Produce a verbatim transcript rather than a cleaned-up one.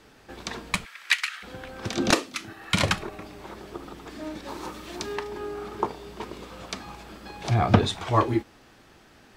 Now this part we